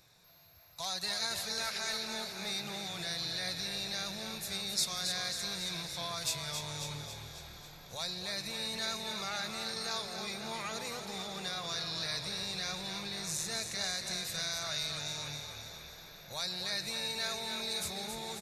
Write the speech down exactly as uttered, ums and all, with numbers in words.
قد أفلح المؤمنون الذين هم في صلاتهم خاشعون والذين هم عن اللغو معرضون والذين هم للزكاة فاعلون والذين هم لفروجهم